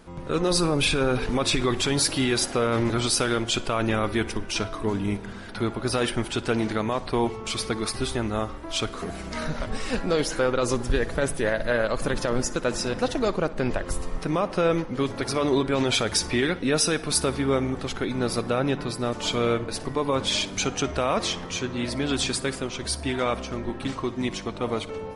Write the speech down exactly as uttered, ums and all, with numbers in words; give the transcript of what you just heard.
Nazywam się Maciej Gorczyński, jestem reżyserem czytania Wieczór Trzech Króli, który pokazaliśmy w czytelni dramatu szóstego stycznia na Trzech Króli. No już tutaj od razu dwie kwestie, o które chciałbym spytać. Dlaczego akurat ten tekst? Tematem był tak zwany ulubiony Szekspir. Ja sobie postawiłem troszkę inne zadanie, to znaczy spróbować przeczytać, czyli zmierzyć się z tekstem Szekspira w ciągu kilku dni, przygotować